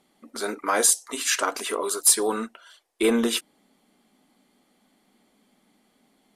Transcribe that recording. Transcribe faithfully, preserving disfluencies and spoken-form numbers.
sind meist nichtstaatliche Organisationen, ähnlich